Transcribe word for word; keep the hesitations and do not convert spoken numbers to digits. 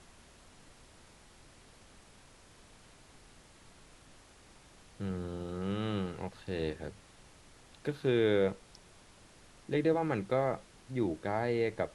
อืมโอเคครับก็คือเรียกได้ว่ามันก็อยู่ใกล้กับ